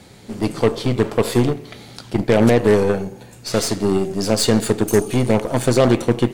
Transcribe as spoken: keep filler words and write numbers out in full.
des croquis de profil qui me permettent de... Ça, c'est des, des anciennes photocopies. Donc, en faisant des croquis de